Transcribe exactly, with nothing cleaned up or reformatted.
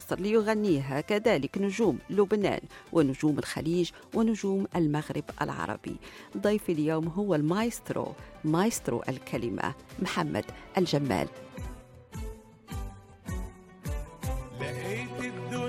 ليغنيها كذلك نجوم لبنان ونجوم الخليج ونجوم المغرب العربي. ضيف اليوم هو المايسترو مايسترو الكلمة محمد الجمال.